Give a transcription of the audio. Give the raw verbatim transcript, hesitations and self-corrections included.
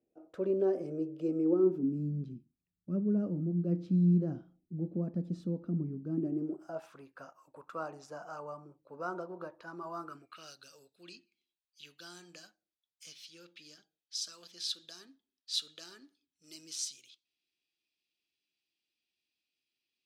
tulina emigga emiwanvu mingi wabula omugga Kiyira gukwata kisooka mu Uganda ne mu Africa okutwaliza awamu kubanga gugatta amawanga mukaaga okuli Uganda, Ethiopia, South Sudan, Sudan ne Misiri.